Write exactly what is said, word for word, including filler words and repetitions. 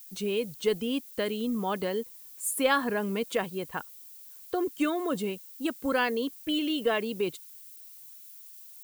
मुझे जदीद तरीन मॉडल स्याह रंग में चाहिए था। तुम क्यों मुझे ये पुरानी पीली गाड़ी बेच